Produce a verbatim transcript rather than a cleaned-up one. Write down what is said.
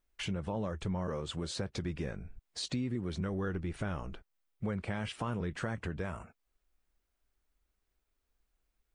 of all our tomorrows was set to begin, Stevie was nowhere to be found. When Cash finally tracked her down,